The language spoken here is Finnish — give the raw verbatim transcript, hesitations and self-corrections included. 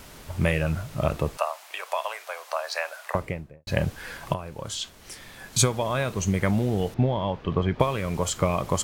meidän ää, tota, jopa alintajuntaiseen rakenteeseen aivoissa. Se on vaan ajatus, mikä mua auttoi tosi paljon, koska, koska